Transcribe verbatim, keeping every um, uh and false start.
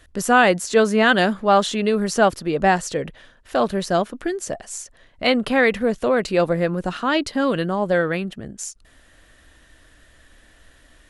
Besides, Josiana, while she knew herself to be a bastard, felt herself a princess, and carried her authority over him with a high tone in all their arrangements.